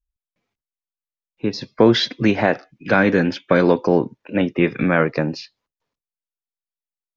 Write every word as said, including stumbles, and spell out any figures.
He supposedly had guidance by local Native Americans.